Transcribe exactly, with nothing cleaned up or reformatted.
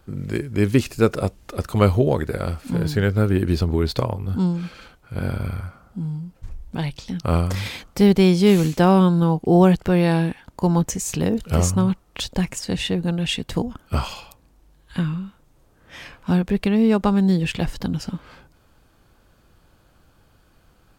Det, det är viktigt att, att, att komma ihåg det. För mm. synnerhet när vi, vi som bor i stan. Mm. Uh. Mm. Verkligen. Uh. Du, det är juldagen och året börjar gå mot sitt slut. Det är uh. snart dags för tjugohundratjugotvå. Uh. Ja. Ja, brukar du jobba med nyårslöften och så?